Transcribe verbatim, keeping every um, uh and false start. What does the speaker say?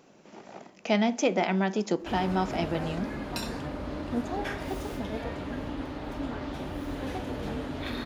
Can I take the M R T to Plymouth Avenue